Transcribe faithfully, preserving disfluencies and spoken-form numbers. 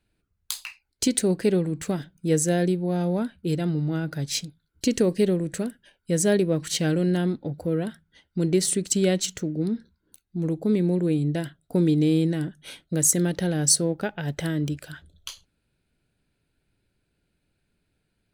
Titookero Lutwa yazaalibwa wa era mu mwaka ki? Titookero Lutwa yazaalibwa ku kyalo Nam Okora mu disitulikiti ya Kitugumu mu lukumi mu lwenda kkumi n'ena nga Ssematalo asooka atandika.